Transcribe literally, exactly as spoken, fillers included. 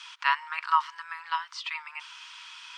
Then make love in the moonlight, streaming in...